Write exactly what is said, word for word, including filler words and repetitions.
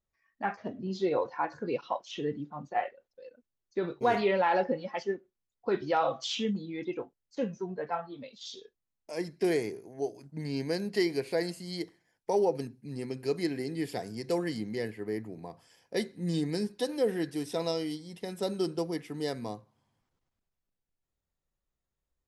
那肯定是有它特别好吃的地方在的。对的，就外地人来了，肯定还是会比较痴迷于这种正宗的当地美食。哎，对，我你们这个山西，包括我们你们隔壁的邻居陕西，都是以面食为主吗？哎，你们真的是就相当于一天三顿都会吃面吗？